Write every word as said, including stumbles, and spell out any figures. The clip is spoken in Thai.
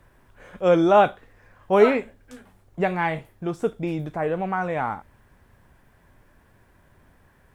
เออเลิศเฮ้ยยังไงรู้สึกดีใจด้วยมากๆเลยอ่ะ